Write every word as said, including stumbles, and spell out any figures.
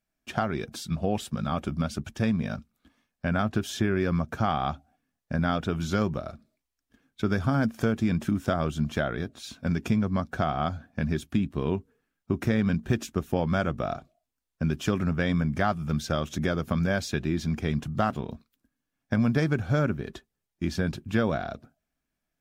chariots and horsemen out of Mesopotamia, and out of Syria Makkah, and out of Zobah. So they hired thirty and two thousand chariots, and the king of Makkah and his people, who came and pitched before Meribah. And the children of Ammon gathered themselves together from their cities and came to battle. And when David heard of it, he sent Joab.